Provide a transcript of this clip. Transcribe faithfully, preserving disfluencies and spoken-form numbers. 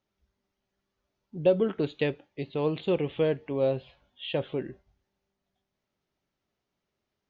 Double two-step is also referred to as shuffle.